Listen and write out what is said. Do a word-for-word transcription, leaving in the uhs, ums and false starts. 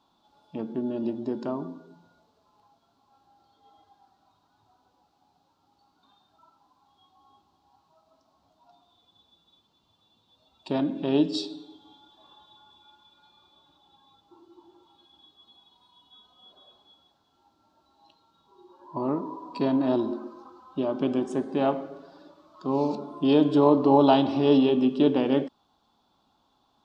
या फिर मैं लिख देता हूँ कैन एज और कैन एल, यहाँ पे देख सकते हैं आप। तो ये जो दो लाइन है ये देखिए डायरेक्ट